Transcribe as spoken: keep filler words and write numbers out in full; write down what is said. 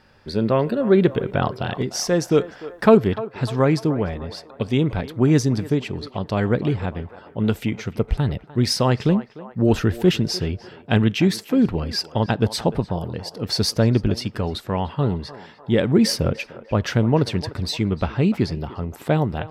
And I'm going to read a bit about that. It says that COVID has raised awareness of the impact we as individuals are directly having on the future of the planet. Recycling, water efficiency, and reduced food waste are at the top of our list of sustainability goals for our homes. Yet research by Trend Monitor into consumer behaviours in the home found that